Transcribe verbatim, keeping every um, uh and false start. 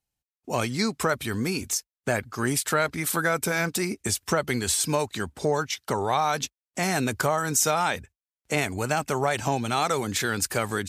While you prep your meats, that grease trap you forgot to empty is prepping to smoke your porch, garage, and the car inside. And without the right home and auto insurance coverage,